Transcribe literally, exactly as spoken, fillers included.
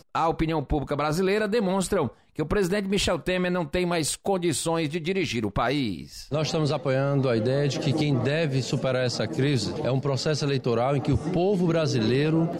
A opinião pública brasileira demonstram que o presidente Michel Temer não tem mais condições de dirigir o país. Nós estamos apoiando a ideia de que quem deve superar essa crise é um processo eleitoral em que o povo brasileiro